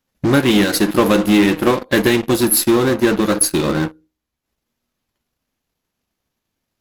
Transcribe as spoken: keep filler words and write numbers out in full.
Maria si trova dietro ed è in posizione di adorazione.